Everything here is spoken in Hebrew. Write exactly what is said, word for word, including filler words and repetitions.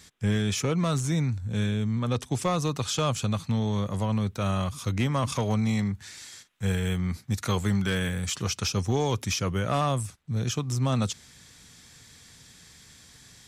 שואל מאזין, על התקופה הזאת עכשיו, שאנחנו עברנו את החגים האחרונים, מתקרבים לשלושת השבועות, תשעה באב, ויש עוד זמן עד ש...